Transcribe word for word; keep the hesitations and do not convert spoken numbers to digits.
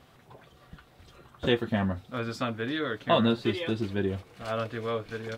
Say for camera. Oh, is this on video or camera? Oh, no, this is, this is video. I don't do well with video.